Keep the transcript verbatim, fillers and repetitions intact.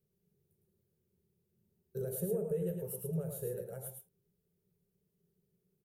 La seva pell acostuma a ser àspera.